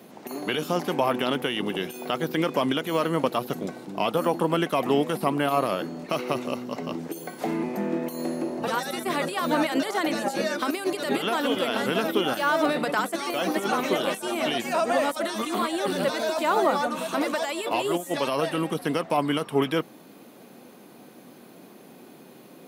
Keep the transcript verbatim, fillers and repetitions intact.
मेरे ख्याल से बाहर जाना चाहिए मुझे, ताकि सिंगर पामिला के बारे में बता सकूं। आधा डॉक्टर मलिक आप लोगों के सामने आ रहा है। रास्ते से हटिए, आप हमें अंदर जाने दीजिए, हमें उनकी तबीयत मालूम करना है। क्या आप हमें बता सकते हैं कि पामिला कैसी है, वो हॉस्पिटल क्यों आई है, उनकी तबीयत को क्या हुआ, हमें बताइए। आप लोगों को बताता चलूं कि सिंगर पामिला थोड़ी देर